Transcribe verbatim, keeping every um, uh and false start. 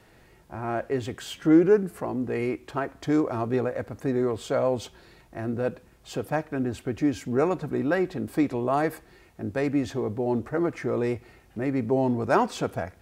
uh, is extruded from the type two alveolar epithelial cells, and that surfactant is produced relatively late in fetal life, and babies who are born prematurely may be born without surfactant.